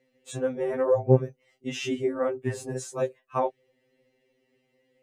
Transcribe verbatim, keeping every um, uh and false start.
Is it a man or a woman? Is she here on business? Like, how